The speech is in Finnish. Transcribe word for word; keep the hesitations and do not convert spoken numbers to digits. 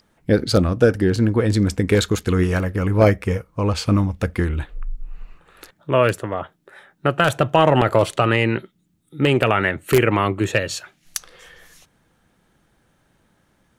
Ja sanotaan, että kyllä se niin kuin ensimmäisten keskustelujen jälkeen oli vaikea olla sanomatta kyllä. Loistavaa. No tästä Parmakosta, niin minkälainen firma on kyseessä?